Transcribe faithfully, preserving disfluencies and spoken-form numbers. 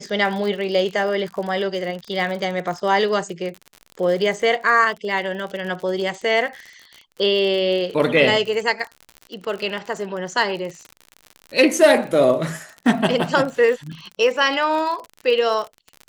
suena muy relatable, es como algo que tranquilamente a mí me pasó algo, así que podría ser, ah, claro, no, pero no podría ser. Eh, ¿Por qué? La de que te saca, y porque no estás en Buenos Aires. Exacto. Entonces, esa no, pero